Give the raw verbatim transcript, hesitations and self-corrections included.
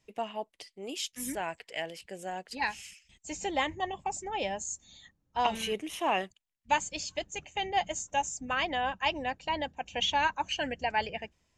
überhaupt nichts Mhm. sagt, ehrlich gesagt. Ja. Siehst du, lernt man noch was Neues. Auf Ähm, jeden Fall. Was ich witzig finde, ist, dass meine eigene kleine Patricia auch schon mittlerweile ihre